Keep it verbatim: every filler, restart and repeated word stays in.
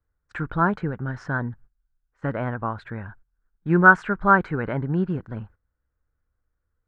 "To reply to it, my son," said Anne of Austria. "You must reply to it, and immediately."